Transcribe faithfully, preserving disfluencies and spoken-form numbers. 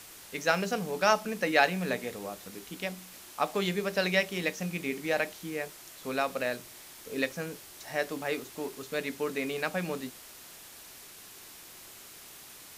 Examination होगा, अपनी तैयारी में लगे रहो आप सभी, ठीक है। आपको ये भी पता चल गया कि इलेक्शन की डेट भी आ रखी है सोलह अप्रैल, तो इलेक्शन है तो भाई उसको उसमें रिपोर्ट देनी है ना भाई मोदी